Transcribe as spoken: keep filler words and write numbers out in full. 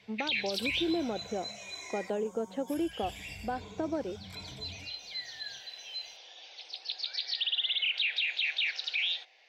ବା ବଢ଼ୁଥିଲେ ମଧ୍ୟ କଦଳୀ ଗଛ ଗୁଡ଼ିକ ବାସ୍ତବରେ